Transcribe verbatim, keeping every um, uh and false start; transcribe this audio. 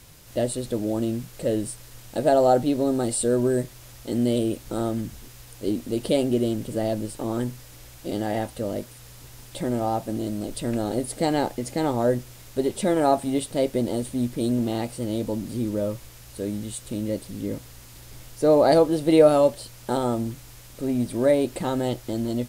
that's just a warning, because I've had a lot of people in my server, and they um they they can't get in because I have this on, and I have to like turn it off and then like turn it on. It's kind of it's kind of hard, but to turn it off, you just type in S V ping max enabled zero. So you just change that to zero. So I hope this video helped. Um, please rate, comment, and then if